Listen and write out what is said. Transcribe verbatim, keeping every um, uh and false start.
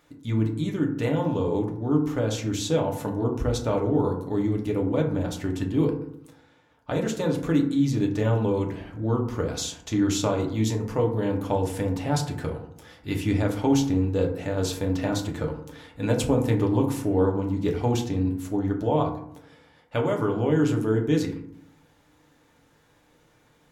you would either download WordPress yourself from WordPress dot org or you would get a webmaster to do it. I understand it's pretty easy to download WordPress to your site using a program called Fantastico, if you have hosting that has Fantastico. And that's one thing to look for when you get hosting for your blog. However, lawyers are very busy.